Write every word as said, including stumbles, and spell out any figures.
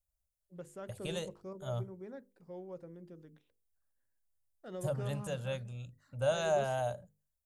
بس اكتر احكي يوم لي. بكرهه بقى بيني اه. وبينك هو تمرينة الرجل. انا بكرهها تمرينة عن حاجة. الرجل ده. يعني بص،